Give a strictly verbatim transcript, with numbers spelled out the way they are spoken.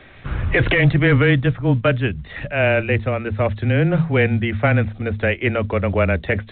It's going to be a very difficult budget uh, later on this afternoon when the Finance Minister, Enoch Godongwana, texted